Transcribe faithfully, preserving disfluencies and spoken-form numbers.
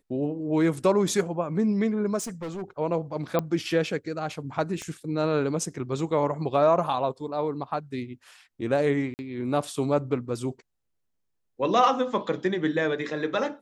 ويفضلوا يصيحوا بقى مين مين اللي ماسك بازوكا، وانا ببقى مخبي الشاشه كده عشان محدش يشوف ان انا اللي ماسك البازوكا، واروح مغيرها على طول اول ما حد يلاقي نفسه مات بالبازوكا. والله العظيم فكرتني باللعبه دي، خلي بالك